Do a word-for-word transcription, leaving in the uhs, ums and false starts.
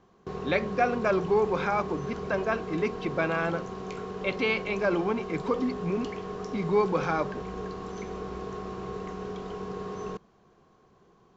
leggal ngal goobo haako bitta ngal e lekki banana ete e ngal woni e koɓi mum ɗi goobo haako